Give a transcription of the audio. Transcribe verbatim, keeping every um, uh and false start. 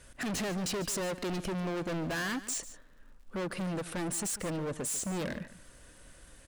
And hasn't he observed anything more than that?" broke in the Franciscan with a sneer.